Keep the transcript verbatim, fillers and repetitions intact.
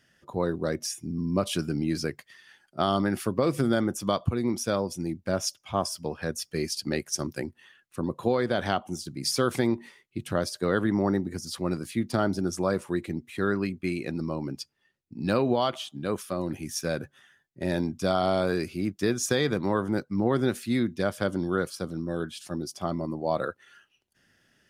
McCoy writes much of the music. Um, and for both of them, it's about putting themselves in the best possible headspace to make something. For McCoy, that happens to be surfing. He tries to go every morning because it's one of the few times in his life where he can purely be in the moment. No watch, no phone, he said. And uh, he did say that more than, more than a few Deafheaven riffs have emerged from his time on the water.